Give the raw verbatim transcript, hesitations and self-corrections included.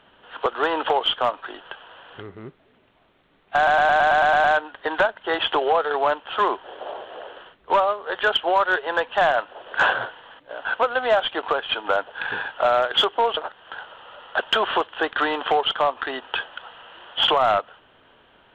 but reinforced concrete. Mm-hmm. And in that case, the water went through. Well, it's just water in a can. Well, let me ask you a question then. Uh, suppose a two-foot thick reinforced concrete slab